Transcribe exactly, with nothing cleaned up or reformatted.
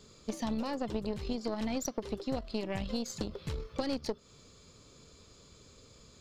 Sambaza video hizo wanaweza kufikiwa kirahisi, kwani